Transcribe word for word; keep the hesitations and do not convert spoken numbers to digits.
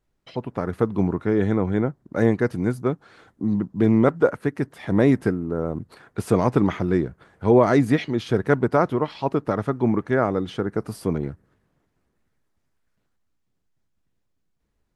بيحطوا تعريفات جمركيه هنا وهنا ايا كانت النسبه، ب- من مبدا فكره حمايه ال- الصناعات المحليه. هو عايز يحمي الشركات بتاعته، يروح حاطط تعريفات جمركيه على الشركات الصينيه.